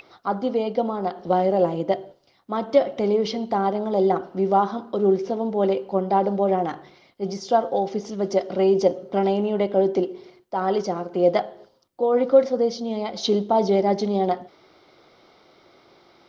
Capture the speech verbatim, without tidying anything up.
അതിവേഗമാണ് വൈറലായത്. മറ്റ് ടെലിവിഷൻ താരങ്ങളെല്ലാം വിവാഹം ഒരു ഉത്സവം പോലെ കൊണ്ടാടുമ്പോഴാണ് രജിസ്ട്രാർ ഓഫീസിൽ വെച്ച് റേജൻ പ്രണയിനിയുടെ കഴുത്തിൽ താലി ചാർത്തിയത്. കോഴിക്കോട് സ്വദേശിനിയായ ശില്പ ജയരാജനെയാണ്